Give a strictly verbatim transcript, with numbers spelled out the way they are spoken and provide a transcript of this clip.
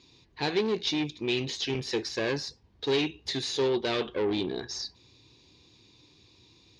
Having achieved mainstream success, played to sold-out arenas.